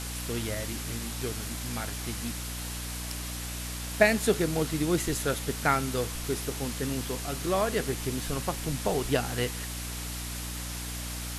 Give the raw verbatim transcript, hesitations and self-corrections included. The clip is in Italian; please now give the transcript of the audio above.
visto ieri, nel giorno di martedì. Penso che molti di voi stessero aspettando questo contenuto a gloria, perché mi sono fatto un po' odiare